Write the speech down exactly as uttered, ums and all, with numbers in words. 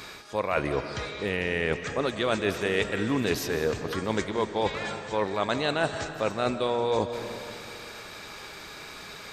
For Radio. Eh, bueno, llevan desde el lunes, eh, o si no me equivoco, por la mañana, Fernando